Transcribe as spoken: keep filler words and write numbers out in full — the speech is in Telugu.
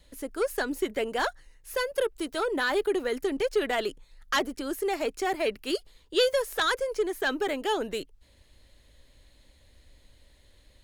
బసకు సంసిద్ధంగా, సంతృప్తితో నాయకుడు వెళ్తుంటే చూడాలి. అది చూసిన హెచ్ఆర్ హెడ్కి ఏదో సాధించిన సంబరంగా ఉంది.